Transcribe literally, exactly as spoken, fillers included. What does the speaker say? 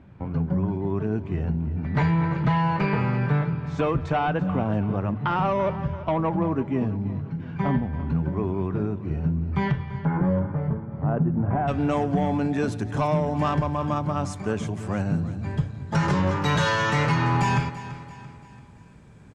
On the road again. So tired of crying, but I'm out on the road again. I'm on the road again. I didn't have no woman just to call my, my, my, my, my special friend.